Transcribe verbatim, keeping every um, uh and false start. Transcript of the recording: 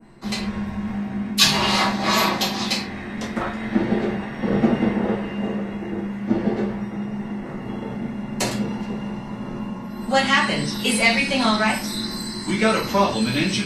What happened? Is everything all right? We got a problem in engine.